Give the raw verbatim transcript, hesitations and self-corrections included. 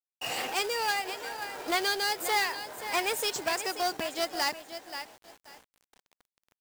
Anyone nanonood sa N S H Basketball Page at Live